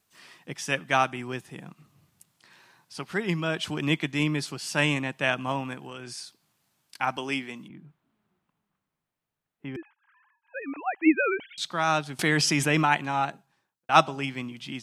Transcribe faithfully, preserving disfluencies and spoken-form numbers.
except God be with him. So pretty much what Nicodemus was saying at that moment was, I believe in you. He was saying, like these other scribes and Pharisees, they might not. I believe in you, Jesus.